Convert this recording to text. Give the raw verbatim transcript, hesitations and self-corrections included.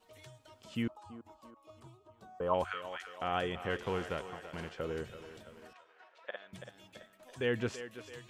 hue. They all have eye and hair colors that complement each other. And they're just